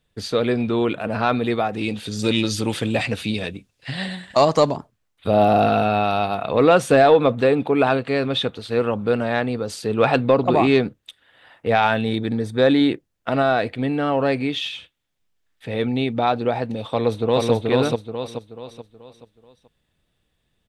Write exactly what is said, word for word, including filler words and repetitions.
في السؤالين دول انا هعمل ايه بعدين في ظل الظروف اللي احنا فيها دي؟ اه طبعا. ف والله بس هو مبدئيا كل حاجه كده ماشيه بتسهيل ربنا يعني، بس الواحد برضو طبعا. ايه يعني بالنسبه لي، انا اكمن انا ورايا جيش، فاهمني؟ بعد الواحد ما يخلص دراسه خلص دراسه وكده. دراسه دراسه دراسه.